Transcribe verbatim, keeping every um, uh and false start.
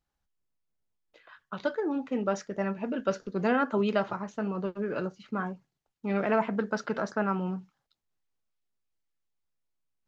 اعتقد ممكن باسكت، انا بحب الباسكت وده انا طويله فحاسه الموضوع بيبقى لطيف معايا. يعني انا بحب الباسكت اصلا عموما.